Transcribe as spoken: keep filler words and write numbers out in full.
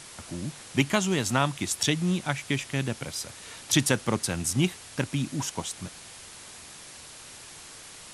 vykazuje známky střední až těžké deprese. třicet procent z nich trpí úzkostmi.